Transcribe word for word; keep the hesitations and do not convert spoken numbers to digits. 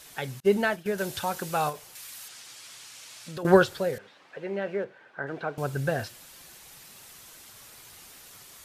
I did not hear them talk about the worst players. I did not hear. I heard them talk about the best.